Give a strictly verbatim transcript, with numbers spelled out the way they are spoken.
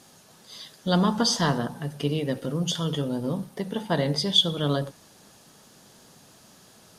La mà passada adquirida per un sol jugador té preferència sobre l'adquirida per un altre jugador.